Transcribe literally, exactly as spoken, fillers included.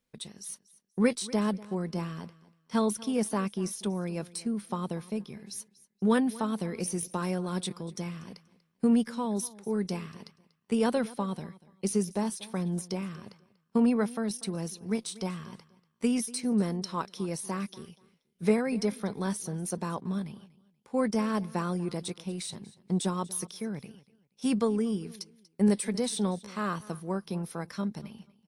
Rich Dad, Poor Dad tells Kiyosaki's story of two father figures. One father is his biological dad, whom he calls Poor Dad. The other father is his best friend's dad, whom he refers to as Rich Dad. These two men taught Kiyosaki very different lessons about money. Poor Dad valued education and job security. He believed in the traditional path of working for a company.